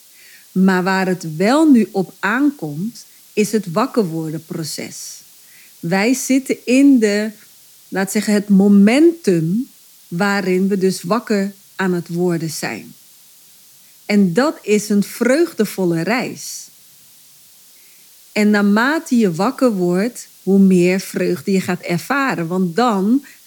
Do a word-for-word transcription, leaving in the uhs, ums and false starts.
Maar waar het wel nu op aankomt, is het wakker worden proces. Wij zitten in de, laat zeggen, het momentum waarin we dus wakker aan het worden zijn. En dat is een vreugdevolle reis. En naarmate je wakker wordt, hoe meer vreugde je gaat ervaren. Want dan